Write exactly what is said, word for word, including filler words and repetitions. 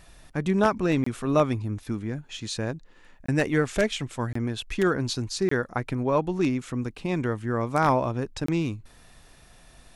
"I do not blame you for loving him, Thuvia," she said, "and that your affection for him is pure and sincere I can well believe from the candor of your avowal of it to me."